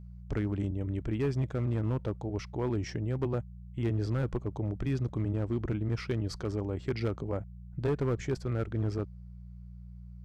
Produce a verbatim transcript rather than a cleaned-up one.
проявлением неприязни ко мне, но такого шквала еще не было, и я не знаю, по какому признаку меня выбрали мишенью», — сказала Ахеджакова. «Да это в общественной организации».